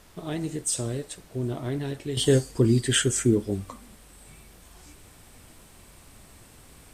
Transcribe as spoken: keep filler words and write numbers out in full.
war einige Zeit ohne einheitliche politische Führung.